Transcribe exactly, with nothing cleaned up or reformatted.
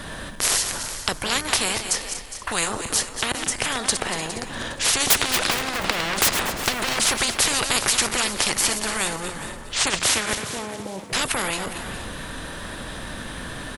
A blanket, quilt, and counterpane should be on the bed, and there should be two extra blankets in the room, should you require more covering.